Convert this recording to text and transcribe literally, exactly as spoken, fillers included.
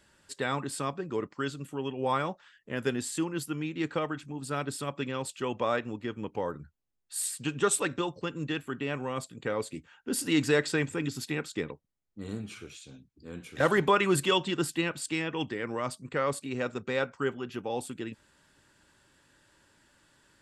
down to something, go to prison for a little while, and then as soon as the media coverage moves on to something else, Joe Biden will give him a pardon. Just like Bill Clinton did for Dan Rostenkowski. This is the exact same thing as the stamp scandal. Interesting. Interesting. Everybody was guilty of the stamp scandal. Dan Rostenkowski had the bad privilege of also getting